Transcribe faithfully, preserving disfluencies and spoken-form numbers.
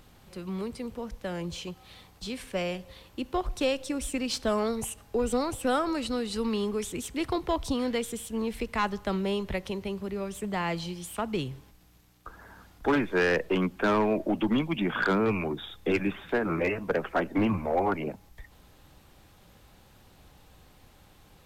muito importante de fé. E por que que os cristãos usamos nos domingos? Explica um pouquinho desse significado também para quem tem curiosidade de saber. Pois é, então o Domingo de Ramos, ele celebra, faz memória